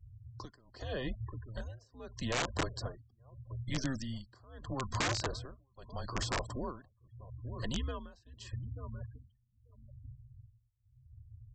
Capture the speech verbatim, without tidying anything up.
Click OK, and then select the output type, either the current word processor, like Microsoft Word, an email message,